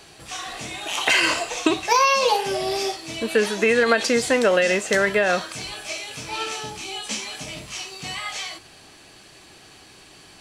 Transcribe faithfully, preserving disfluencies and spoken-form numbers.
This is, these are my two single ladies. Here we go.